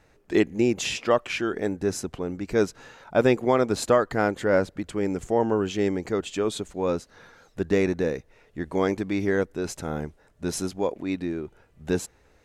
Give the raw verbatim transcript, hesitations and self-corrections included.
it needs structure and discipline, because I think one of the stark contrasts between the former regime and Coach Joseph was the day-to-day. You're going to be here at this time. This is what we do. This